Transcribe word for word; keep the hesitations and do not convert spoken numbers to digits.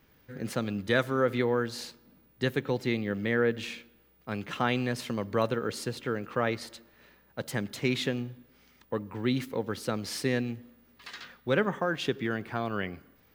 in some endeavor of yours, difficulty in your marriage, unkindness from a brother or sister in Christ, a temptation, or grief over some sin, whatever hardship you're encountering,